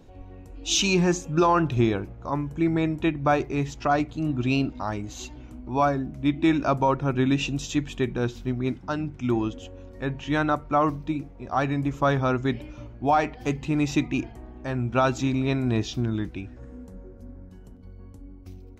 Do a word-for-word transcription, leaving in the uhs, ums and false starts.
She has blonde hair, complemented by a striking green eyes. While details about her relationship status remain unclosed, Adriana proudly identifies her with white ethnicity and Brazilian nationality.